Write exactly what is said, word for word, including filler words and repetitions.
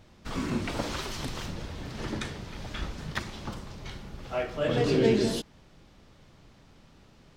I pledge allegiance